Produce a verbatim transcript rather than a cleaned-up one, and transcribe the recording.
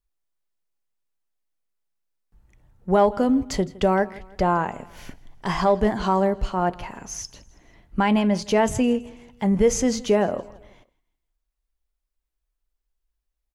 Welcome to Dark Dive, a Hellbent Holler podcast. My name is Jesse, and this is Joe.